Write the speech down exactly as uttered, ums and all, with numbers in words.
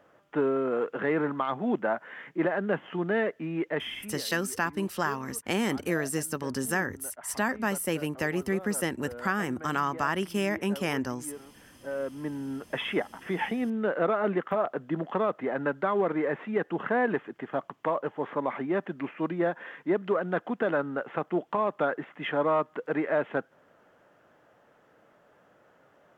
To show-stopping flowers and irresistible desserts, start by saving thirty-three percent with Prime on all body care and candles. من أشياء في حين رأى اللقاء الديمقراطي أن الدعوة الرئاسية تخالف اتفاق الطائف والصلاحيات الدستورية، يبدو أن كتلا ستقاطع استشارات رئاسة